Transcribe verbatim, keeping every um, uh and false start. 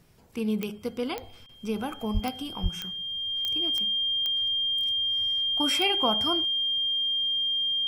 তিনি দেখতে পেলেন যে এবার কোনটা কি অংশ। ঠিক আছে, কোষের গঠন